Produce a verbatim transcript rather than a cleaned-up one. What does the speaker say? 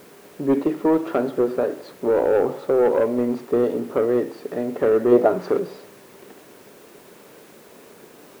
Beautiful transvestites were also a mainstay in parades and cabaret dances.